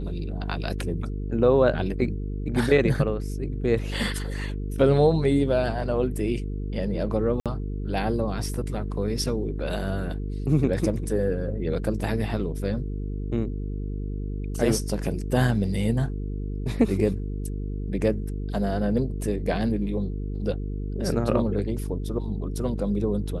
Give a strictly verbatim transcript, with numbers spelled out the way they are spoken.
على ال- على الاكله دي، اللي هو على إج- الاتنين. اجباري، خلاص اجباري. فالمهم ايه بقى، انا قلت ايه يعني اجربها لعل وعايز تطلع كويسه، ويبقى يبقى اكلت يبقى اكلت حاجه حلوه، فاهم؟ مم. يا ايوه. اسطى اكلتها من هنا بجد، بجد انا انا نمت جعان اليوم ده. يا نهار نزلت لهم ابيض. الرغيف وقلت لهم قلت لهم كملوا انتوا،